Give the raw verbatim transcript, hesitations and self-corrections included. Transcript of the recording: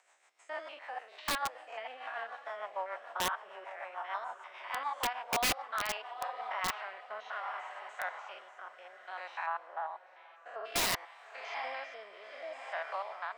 Because I was standing in front of a thermal board class using my house, and I'll kind of roll the mic in the bathroom, push off, and start saying something, not a shower wall. So yeah, pretend there's a music circle,